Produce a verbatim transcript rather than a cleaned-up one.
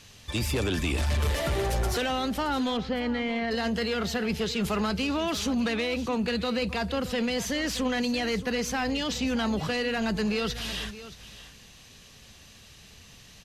Noticia del día. Se lo avanzábamos en el anterior servicios informativos. Un bebé en concreto de catorce meses, una niña de tres años y una mujer eran atendidos